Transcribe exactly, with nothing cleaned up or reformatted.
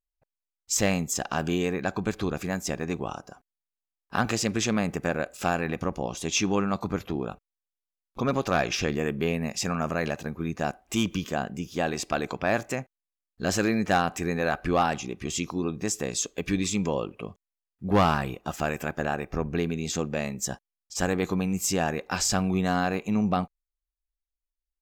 senza avere la copertura finanziaria adeguata. Anche semplicemente per fare le proposte ci vuole una copertura. Come potrai scegliere bene se non avrai la tranquillità tipica di chi ha le spalle coperte? La serenità ti renderà più agile, più sicuro di te stesso e più disinvolto. Guai a fare trapelare problemi di insolvenza, sarebbe come iniziare a sanguinare in un banco.